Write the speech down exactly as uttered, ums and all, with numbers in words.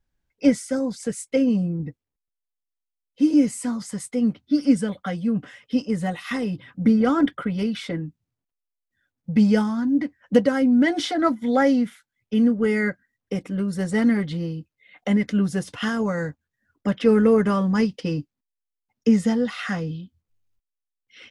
is self-sustained. He is self-sustained. He is Al-Qayyum. He is Al-Hayy, beyond creation, beyond the dimension of life in where it loses energy and it loses power. But your Lord Almighty is Al-Hayy.